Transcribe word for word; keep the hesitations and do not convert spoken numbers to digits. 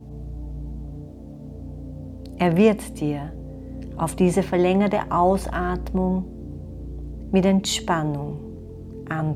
Er wird dir auf diese verlängerte Ausatmung mit Entspannung antworten.